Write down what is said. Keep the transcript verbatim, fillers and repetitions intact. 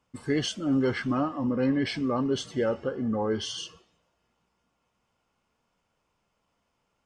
Mit festem Engagement am Rheinischen Landestheater in Neuss.